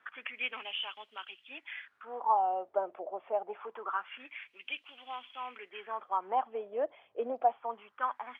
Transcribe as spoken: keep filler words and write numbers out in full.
particulier dans la Charente-Maritime pour, euh, ben, pour refaire des photographies. Nous découvrons ensemble des endroits merveilleux et nous passons du temps